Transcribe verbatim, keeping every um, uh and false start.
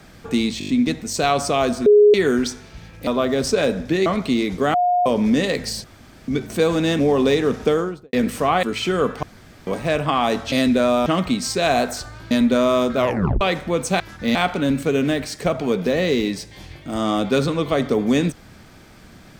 these, you can get the south sides of the ears. And like I said, big, chunky, ground mix, filling in more later Thursday and Friday for sure. Head high and uh, chunky sets, and uh, that like what's ha- happening for the next couple of days. Uh, doesn't look like the wind